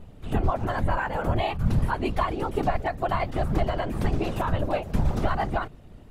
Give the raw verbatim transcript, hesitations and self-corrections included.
मोट नजर आ रहे उन्होंने अधिकारियों की बैठक बुलाई जिसमें ललन सिंह भी शामिल हुए।